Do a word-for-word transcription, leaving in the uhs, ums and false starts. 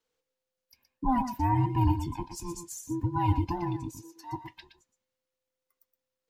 Light variability exists in the way the diet is absorbed.